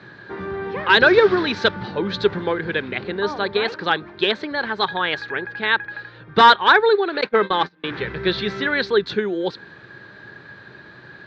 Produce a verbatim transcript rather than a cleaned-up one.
I know you're really supposed to promote her to Mechanist, I guess, because I'm guessing that has a higher strength cap, but I really want to make her a Master Ninja, because she's seriously too awesome.